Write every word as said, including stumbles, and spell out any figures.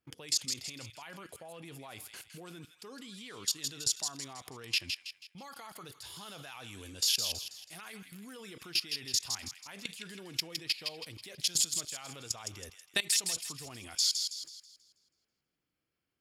in place to maintain a vibrant quality of life more than thirty years into this farming operation. Mark offered a ton of value in this show, and I really appreciated his time. I think you're going to enjoy this show and get just as much out of it as I did. Thanks so much for joining us.